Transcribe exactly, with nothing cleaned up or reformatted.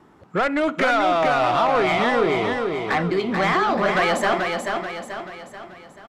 Ranuka, Ranuka, how are you? I'm doing well. What about yourself? By yourself? By yourself? By yourself? By yourself?